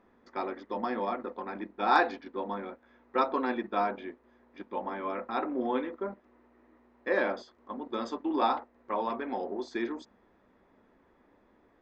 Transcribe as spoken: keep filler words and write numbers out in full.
escala de Dó maior, da tonalidade de Dó maior para a tonalidade de Dó maior harmônica, é essa, a mudança do Lá para o Lá bemol, ou seja,